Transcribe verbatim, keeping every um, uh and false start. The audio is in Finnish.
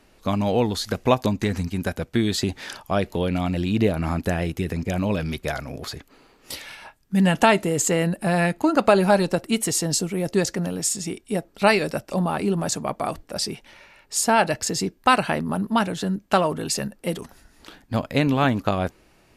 joka on ollut sitä. Platon tietenkin tätä pyysi aikoinaan, eli ideanahan tämä ei tietenkään ole mikään uusi. Mennään taiteeseen. Kuinka paljon harjoitat itsesensuuria työskennellessäsi ja rajoitat omaa ilmaisuvapauttasi saadaksesi parhaimman mahdollisen taloudellisen edun? No en lainkaan.